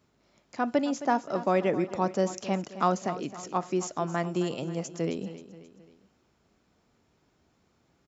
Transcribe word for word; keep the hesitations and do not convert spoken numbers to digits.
Company staff avoided reporters camped outside its office on Monday and yesterday.